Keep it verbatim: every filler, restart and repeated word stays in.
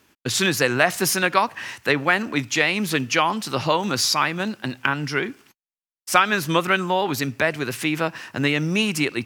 As soon as they left the synagogue, they went with James and John to the home of Simon and Andrew. Simon's mother-in-law was in bed with a fever, and they immediately